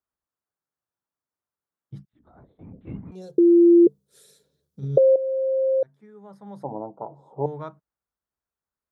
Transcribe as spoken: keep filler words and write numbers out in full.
一番真剣にやうーん、野球はそもそもなんか、ほうが